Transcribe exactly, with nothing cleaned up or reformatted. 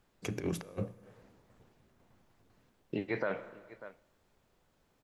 que te gusta, ¿no? ¿Y qué tal?